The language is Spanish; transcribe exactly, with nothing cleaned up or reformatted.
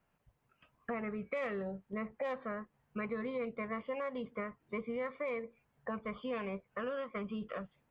Para evitarlo, las casas, mayoría internacionalistas, decidió hacer concesiones a los defensistas.